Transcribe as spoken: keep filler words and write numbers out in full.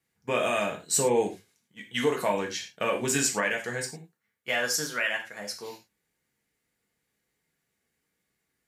But uh, so you, you go to college. Uh, was this right after high school? Yeah, this is right after high school.